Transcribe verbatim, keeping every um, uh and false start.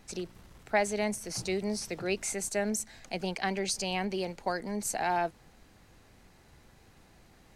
presidents, the students, the Greek systems, I think, understand the importance of